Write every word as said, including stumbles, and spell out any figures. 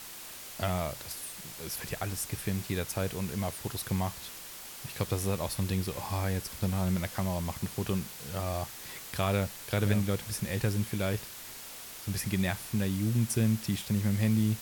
Äh, das, es wird ja alles gefilmt jederzeit und immer Fotos gemacht. Ich glaube, das ist halt auch so ein Ding, so, oh, jetzt kommt dann einer mit einer Kamera und macht ein Foto. Und ja, gerade gerade ja. wenn die Leute ein bisschen älter sind vielleicht, so ein bisschen genervt von der Jugend sind, die ständig mit dem Handy